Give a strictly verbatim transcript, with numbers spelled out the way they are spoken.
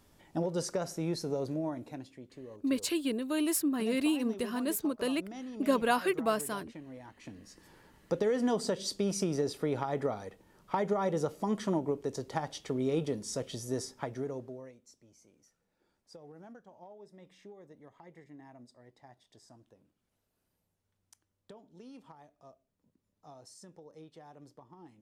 And we'll discuss the use of those more in Chemistry two oh two. مےٚ چھےٚ یِنہٕ وٲلِس معیٲری امتحانس متعلق گھبراہٹ باسان. But there is no such species as free hydride. Hydride is a functional group that's attached to reagents such as this hydridoborate species. So remember to always make sure that your hydrogen atoms are attached to something. Don't leave high, uh, uh, simple H atoms behind.